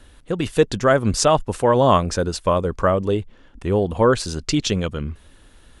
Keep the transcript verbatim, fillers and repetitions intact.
"He'll be fit to drive himself before long," said his father proudly. "The old horse is a teaching of him."